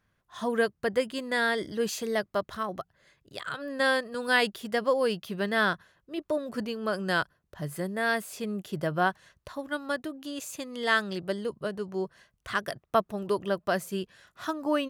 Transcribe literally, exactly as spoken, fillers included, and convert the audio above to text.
ꯍꯧꯔꯛꯄꯗꯒꯤꯅ ꯂꯣꯏꯁꯤꯜꯂꯛꯄ ꯐꯥꯎꯕ ꯌꯥꯝꯅ ꯅꯨꯡꯉꯥꯏꯈꯤꯗꯕ ꯑꯣꯏꯈꯤꯕꯅ ꯃꯤꯄꯨꯝ ꯈꯨꯗꯤꯡꯃꯛꯅ ꯐꯖꯅ ꯁꯤꯟꯈꯤꯗꯕ ꯊꯧꯔꯝ ꯑꯗꯨꯒꯤ ꯁꯤꯟ ꯂꯥꯡꯂꯤꯕ ꯂꯨꯞ ꯑꯗꯨꯕꯨ ꯊꯥꯒꯠꯄ ꯐꯣꯡꯗꯣꯛꯂꯛꯄ ꯑꯁꯤ ꯍꯪꯒꯣꯏ